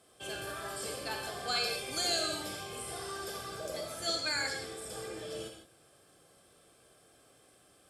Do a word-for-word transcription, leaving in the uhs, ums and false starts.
So we've got the white, blue, and silver.